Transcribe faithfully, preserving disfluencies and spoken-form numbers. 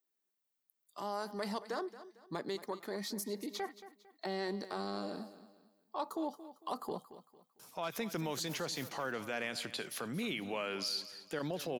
uh, might help them, might make more connections in the future, and uh, all cool, all cool. Well, I think the most interesting part of that answer to, for me was there are multiple